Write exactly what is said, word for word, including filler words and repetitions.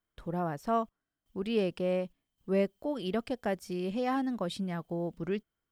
돌아와서 우리에게 왜 꼭 이렇게까지 해야 하는 것이냐고 물을